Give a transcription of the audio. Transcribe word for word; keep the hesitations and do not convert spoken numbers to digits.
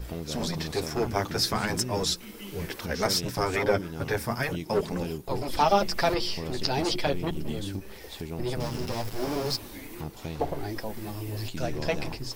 So sieht der Fuhrpark des Vereins aus. Und drei Lastenfahrräder hat der Verein auch noch. Auf dem Fahrrad kann ich eine Kleinigkeit mitnehmen. Wenn ich aber auf dem Dorf wohnen muss, Wochen einkaufen machen muss, ich drei Getränkekisten.